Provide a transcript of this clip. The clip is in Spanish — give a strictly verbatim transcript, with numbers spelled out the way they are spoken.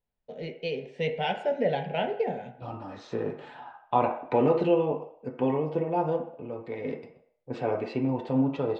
Eh eh, se pasan de la raya. No, no, es, eh ahora, por otro por otro lado, lo que o sea, lo que sí me gustó mucho es